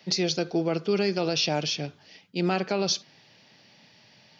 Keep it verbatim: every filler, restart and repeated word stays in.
de cobertura i de la xarxa, i marca les